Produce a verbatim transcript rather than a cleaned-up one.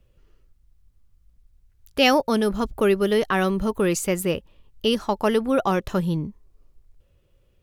তেওঁ অনুভৱ কৰিবলৈ আৰম্ভ কৰিছে যে এই সকলোবোৰ অৰ্থহীন।